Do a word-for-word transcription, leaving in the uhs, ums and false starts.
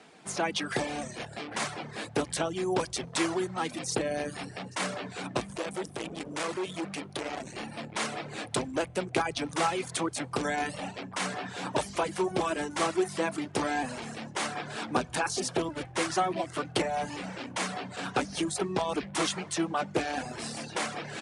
inside your head. They'll tell you what to do in life instead of everything you know that you could get. Don't let them guide your life towards regret. I'll fight for what I love with every breath. My past is filled with things I won't forget. I use them all to push me to my best.